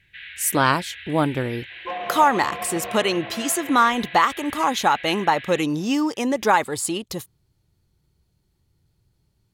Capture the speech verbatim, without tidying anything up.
slash Wondery. CarMax is putting peace of mind back in car shopping by putting you in the driver's seat to